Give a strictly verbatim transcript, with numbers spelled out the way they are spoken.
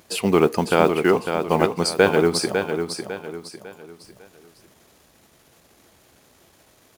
de la température dans l'atmosphère et l'océan.